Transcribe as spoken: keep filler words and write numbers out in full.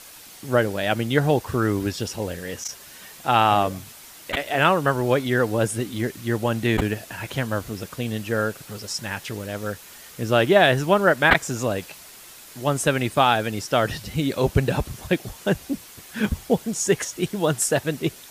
right away. I mean, your whole crew was just hilarious. Um, and I don't remember what year it was that your your one dude, I can't remember if it was a clean and jerk, if it was a snatch or whatever. He's like, yeah, his one rep max is like one seventy-five, and he started, he opened up like one, one sixty, one seventy.